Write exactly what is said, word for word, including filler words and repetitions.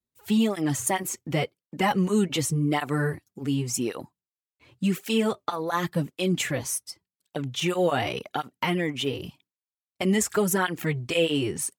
feeling a sense that that mood just never leaves you. You feel a lack of interest, of joy, of energy. And this goes on for days